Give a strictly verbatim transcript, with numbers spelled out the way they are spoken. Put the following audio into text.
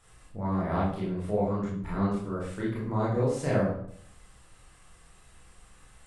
Why, I'd give him four hundred pounds for a freak of my girl Sarah.